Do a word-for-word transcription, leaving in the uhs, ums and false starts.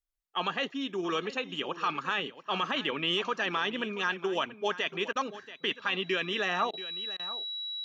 เอามาให้พี่ดูเลยไม่ใช่เดี๋ยวทำให้เอามาให้เดี๋ยวนี้เข้าใจไหมนี่มันงานด่วนโปรเจกต์นี้จะต้องปิดภายในเดือนนี้แล้ว